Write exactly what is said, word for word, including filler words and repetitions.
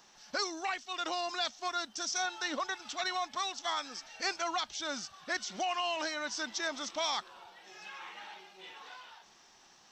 who rifled it home left-footed to send the one hundred twenty-one Pools fans into raptures. It's one all here at St James's Park.